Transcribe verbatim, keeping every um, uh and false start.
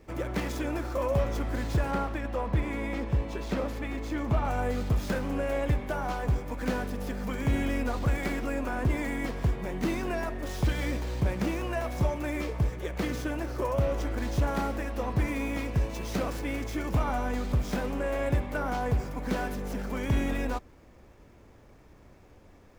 Я більше не хочу кричати тобі, що щось відчуваю, то вже не літай. Покляті ці хвилі набридли мені. Мені не пиши, мені не дзвони. Я більше не хочу кричати тобі, що щось відчуваю, то вже не літай. Покляті ці хвилі